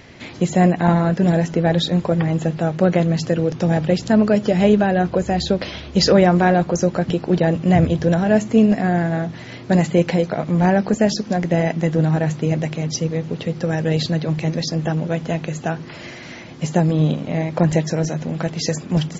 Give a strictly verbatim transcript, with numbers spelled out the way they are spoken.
hiszen a Dunaharaszti város önkormányzata, a polgármester úr továbbra is támogatja a helyi vállalkozások, és olyan vállalkozók, akik ugyan nem itt Dunaharasztin, van a székhelyük a vállalkozásuknak, de, de Dunaharaszti érdekeltségük, úgyhogy továbbra is nagyon kedvesen támogatják ezt a, ezt a mi koncertsorozatunkat, és ezt most